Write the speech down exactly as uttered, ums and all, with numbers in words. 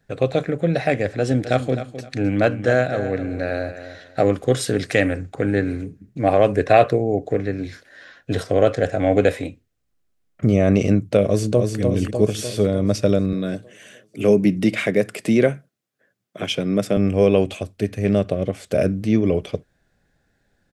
خططك لكل حاجة، فلازم تاخد المادة أو ال أو الكورس بالكامل، كل المهارات بتاعته وكل ال- الاختبارات اللي هتبقى موجودة فيه. يعني انت قصدك ان الكورس آه، مثلا آه، اللي هو بيديك حاجات كتيرة، عشان مثلا هو لو اتحطيت هنا تعرف تأدي، ولو اتحطيت